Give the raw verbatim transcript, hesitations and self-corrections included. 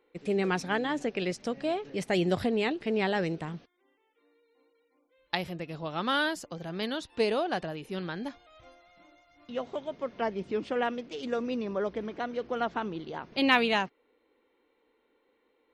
Tiene más ganas de que les toque y está yendo genial, genial la venta. Hay gente que juega más, otra menos, pero la tradición manda. Yo juego por tradición solamente y lo mínimo, lo que me cambio con la familia. En Navidad.